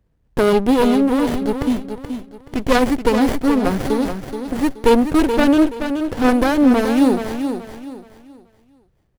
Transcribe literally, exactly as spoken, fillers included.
طالبي علم وحدتي تکیازِ تٔمِس گوٚو محسوٗس زِ تٔمۍ کوٚر پنُن خاندان مایوٗس